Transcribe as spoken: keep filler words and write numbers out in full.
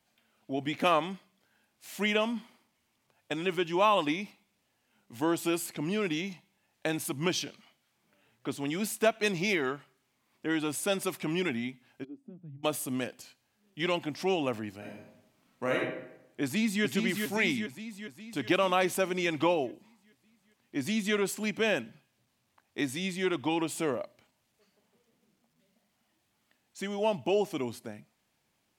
will become freedom and individuality versus community and submission. Because when you step in here, there is a sense of community. There's a sense that you must submit. You don't control everything, right? It's easier it's to easier, be free, it's easier, it's easier, it's easier, to get on I seventy and go. It's easier to sleep in. It's easier to go to syrup. See, we want both of those things.